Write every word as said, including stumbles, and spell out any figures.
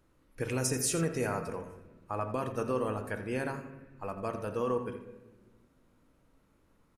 Per la sezione teatro: Alabarda d'oro alla carriera, Alabarda d'oro per